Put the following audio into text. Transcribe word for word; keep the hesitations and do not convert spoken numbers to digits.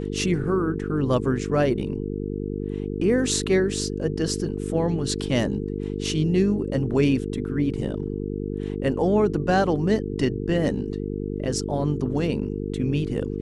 she heard her lover's writing. Ere scarce a distant form was kenned, she knew and waved to greet him, and o'er the battlement did bend, as on the wing to meet him.